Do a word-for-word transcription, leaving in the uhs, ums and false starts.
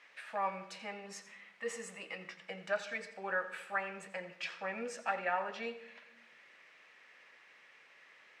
from Tim's. This is the Industrious Border Frames and Trims ideology.